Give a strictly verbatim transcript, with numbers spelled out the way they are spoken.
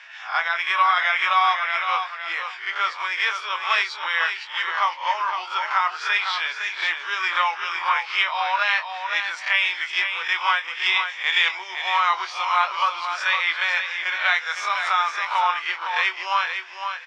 I gotta get off, I gotta get off, I gotta go. Yeah, because when it gets to the place where you become vulnerable to the conversation, they really don't really want to hear all that. They just came to get what they wanted to get and then move on. I wish some mothers would say amen. And the fact that sometimes they call to get what they want.